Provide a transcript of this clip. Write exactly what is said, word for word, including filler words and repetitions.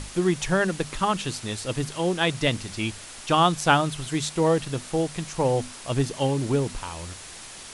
the return of the consciousness of his own identity, John Silence was restored to the full control of his own willpower.